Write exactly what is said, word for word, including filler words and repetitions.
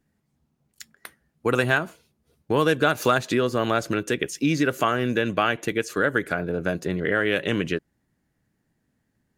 What do they have? Well, they've got flash deals on last-minute tickets. Easy to find and buy tickets for every kind of event in your area. Images,